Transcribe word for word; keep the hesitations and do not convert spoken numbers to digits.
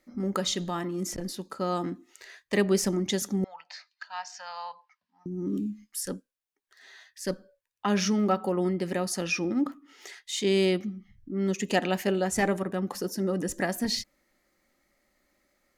munca și banii, în sensul că trebuie să muncesc mult ca să, să, să ajung acolo unde vreau să ajung. Și nu știu, chiar la fel, la seară vorbeam cu soțul meu despre asta și